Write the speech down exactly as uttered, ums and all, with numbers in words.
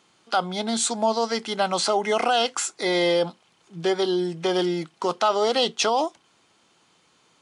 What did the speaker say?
también en su modo de Tiranosaurio Rex, eh, desde, el, desde el costado derecho,